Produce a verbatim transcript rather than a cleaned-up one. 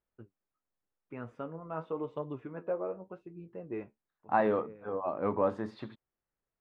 Pensando na solução do filme, até agora eu não consegui entender. Ah, eu, Porque. eu, eu gosto desse tipo